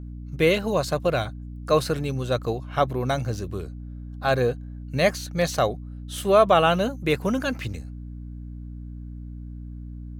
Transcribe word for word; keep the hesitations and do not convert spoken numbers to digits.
बे हौवासाफोरा गावसोरनि मुजाखौ हाब्रु नांहोजोबो आरो नेक्स्ट मेचआव सुआबालानो बेखौनो गानफिनो।